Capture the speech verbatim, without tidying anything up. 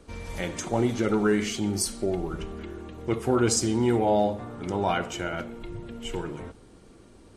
and twenty generations forward. Look forward to seeing you all in the live chat shortly.